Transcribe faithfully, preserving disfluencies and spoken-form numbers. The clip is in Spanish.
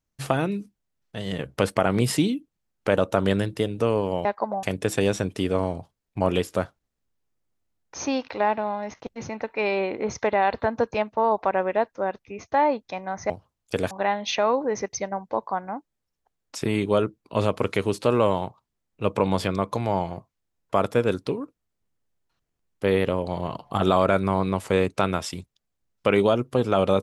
fan, eh, pues para mí sí, pero también entiendo Era como, que gente se haya sentido molesta. sí, claro, es que siento que esperar tanto tiempo para ver a tu artista y que no sea O que la- un gran show decepciona un poco, ¿no? sí, igual, o sea, porque justo lo, lo promocionó como parte del tour, pero a la hora no, no fue tan así. Pero igual, pues la verdad